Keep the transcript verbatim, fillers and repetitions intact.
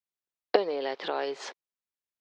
Önéletrajz.